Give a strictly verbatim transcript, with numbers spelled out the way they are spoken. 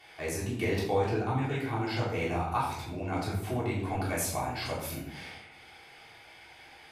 Weise die Geldbeutel amerikanischer Wähler acht Monate vor den Kongresswahlen schröpfen.